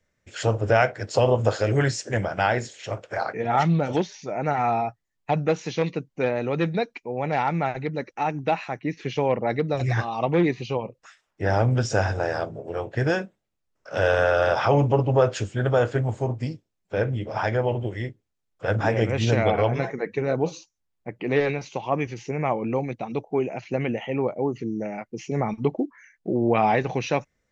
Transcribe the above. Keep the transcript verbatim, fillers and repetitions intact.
الفشار بتاعك اتصرف دخله لي السينما، انا عايز الفشار بتاعك. يا عم بص، انا هات بس شنطه الواد ابنك، وانا يا عم هجيب لك اجدع كيس فشار، هجيب لك يا عربيه فشار. يا عم سهله يا عم، ولو كده آه حاول برضو بقى تشوف لنا بقى فيلم فور دي، فاهم؟ يبقى حاجه برضو ايه، فاهم؟ حاجه يا جديده باشا انا نجربها. كده كده بص، أك- ليا ناس صحابي في السينما، هقول لهم انت عندكم ايه الافلام اللي حلوه قوي في ال- في السينما عندكم، وعايز اخشها